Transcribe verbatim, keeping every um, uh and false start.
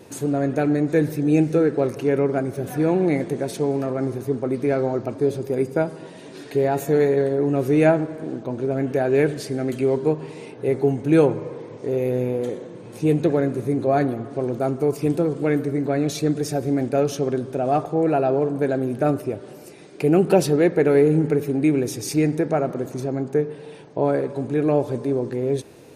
Fundamentalmente el cimiento de cualquier organización, en este caso una organización política como el Partido Socialista, que hace unos días, concretamente ayer, si no me equivoco, eh, cumplió eh, ciento cuarenta y cinco años. Por lo tanto, ciento cuarenta y cinco años siempre se ha cimentado sobre el trabajo, la labor de la militancia, que nunca se ve, pero es imprescindible, se siente para precisamente eh, cumplir los objetivos, que es